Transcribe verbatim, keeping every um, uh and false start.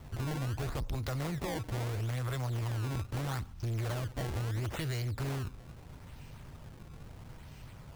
in questo appuntamento, poi ne avremo una in diretta con dieci eventi